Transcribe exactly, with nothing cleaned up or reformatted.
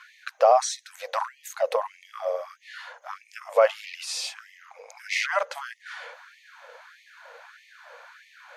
таз, это ведро, в котором варились жертвы.